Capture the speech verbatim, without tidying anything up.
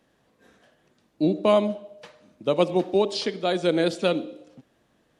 Upam, da vas bo pot še kdaj zanesla